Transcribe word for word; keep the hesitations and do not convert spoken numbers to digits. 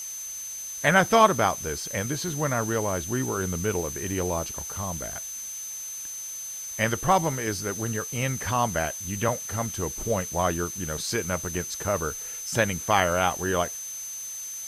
And I thought about this, and this is when I realized we were in the middle of ideological combat. And the problem is that when you're in combat, you don't come to a point while you're, you know, sitting up against cover, sending fire out, where you're like,